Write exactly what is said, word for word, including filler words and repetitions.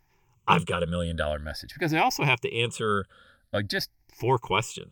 I've got a million dollar message, because I also have to answer like just four questions.